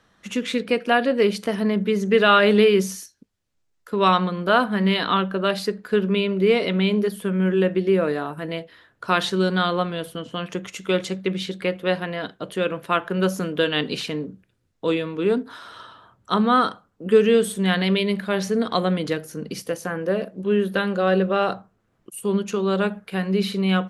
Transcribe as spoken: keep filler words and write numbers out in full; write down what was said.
Küçük şirketlerde de işte hani biz bir aileyiz kıvamında, hani arkadaşlık kırmayayım diye emeğin de sömürülebiliyor ya. Hani karşılığını alamıyorsun. Sonuçta küçük ölçekli bir şirket ve hani atıyorum farkındasın dönen işin, oyun buyun. Ama görüyorsun yani emeğinin karşılığını alamayacaksın istesen de. Bu yüzden galiba sonuç olarak kendi işini yap